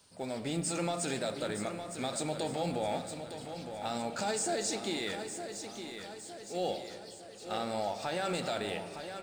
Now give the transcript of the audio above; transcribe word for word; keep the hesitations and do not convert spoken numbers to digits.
このびんつる祭りだったり、ま、松本ボンボンあの開催時期をあの早めたり